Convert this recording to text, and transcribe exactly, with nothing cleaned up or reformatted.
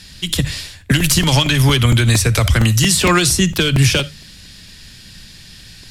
L'ultime rendez-vous est donc donné cet après-midi sur le site du château.